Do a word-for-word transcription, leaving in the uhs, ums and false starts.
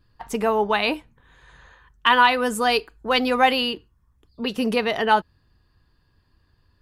to go away. And I was like, when you're ready, we can give it another